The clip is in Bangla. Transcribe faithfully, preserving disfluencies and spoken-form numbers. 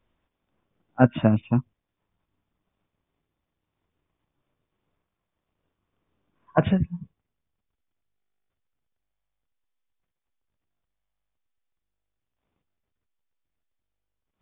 আচ্ছা আচ্ছা আচ্ছা